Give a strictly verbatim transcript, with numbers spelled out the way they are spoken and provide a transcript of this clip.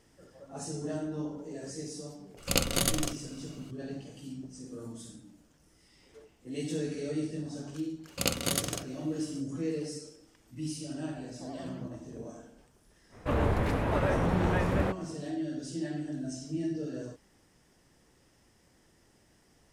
asegurando el acceso a bienes y servicios culturales que aquí se producen. El hecho de que hoy estemos aquí, de hombres y mujeres visionarias, soñaron con este lugar. Es el año de los cien años del nacimiento de la